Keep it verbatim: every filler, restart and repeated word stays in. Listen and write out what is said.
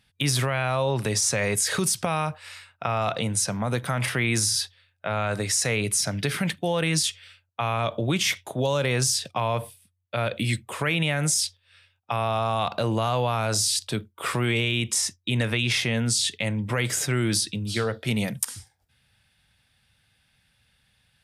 Israel, they say it's chutzpah. Uh, in some other countries, uh, they say it's some different qualities. Uh, which qualities of uh, Ukrainians uh, allow us to create innovations and breakthroughs, in your opinion?